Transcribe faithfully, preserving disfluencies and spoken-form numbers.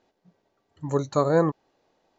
вольтарен